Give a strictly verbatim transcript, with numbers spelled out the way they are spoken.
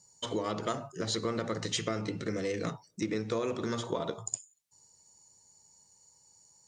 squadra, la seconda partecipante in Prima Lega, diventò la prima squadra.